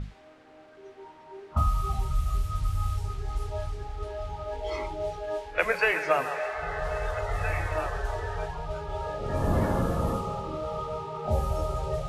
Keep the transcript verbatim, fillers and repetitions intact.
Let me tell you something.